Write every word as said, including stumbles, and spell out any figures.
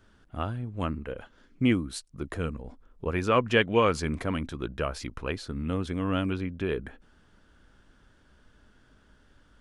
I wonder, mused the colonel, what his object was in coming to the Darcy place and nosing around as he did.